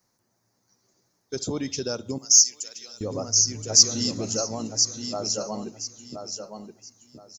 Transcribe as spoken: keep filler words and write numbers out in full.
به طوری که در دو مسیر جریان یابد: از پیر به جوان، از پیر به جوان.